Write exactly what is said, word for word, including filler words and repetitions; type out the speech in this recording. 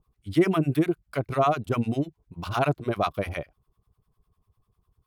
یہ مندر کٹرا، جموں، بھارت میں واقع ہے۔